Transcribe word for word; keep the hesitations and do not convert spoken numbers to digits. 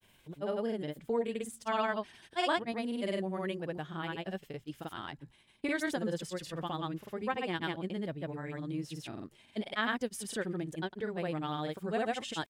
Oh, wait a minute, forty degrees tomorrow, light rain in the morning with a high of fifty-five. Here's some of the stories we're following for you right now in the W R A L newsroom. An active search remains underway in Raleigh for whoever shot